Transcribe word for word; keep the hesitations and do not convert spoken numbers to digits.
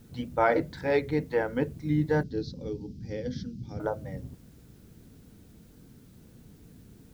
Die Beiträge der Mitglieder des Europäischen Parlaments.